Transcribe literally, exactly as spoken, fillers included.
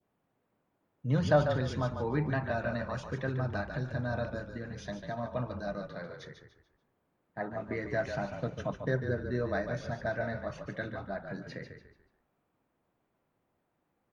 New south વેલ્સમાં કોવિડના કારણે હોસ્પિટલમાં દાખલ થનારા દર્દીઓની સંખ્યામાં પણ વધારો થયો છે. હાલમાં બે હજાર સાતસો છોતેર દર્દીઓ વાયરસના કારણે હોસ્પિટલમાં દાખલ છે.